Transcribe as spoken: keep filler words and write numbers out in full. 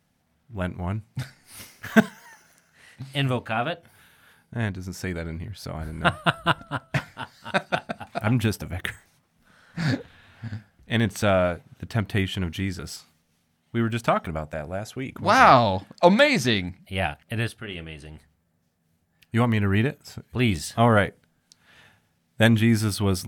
Lent one. Invocavit? Eh, it doesn't say that in here, so I didn't know. I'm just a vicar. And it's uh, the temptation of Jesus. We were just talking about that last week. Wow. We? Amazing. Yeah, it is pretty amazing. You want me to read it? Please. All right. Then Jesus was